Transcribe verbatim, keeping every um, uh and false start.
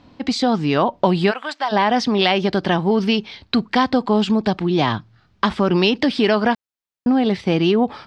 Επεισόδιο, ο Γιώργος Νταλάρας μιλάει για το τραγούδι «Του κάτω κόσμου τα πουλιά». Αφορμή το χειρόγραφο του Ελευθερίου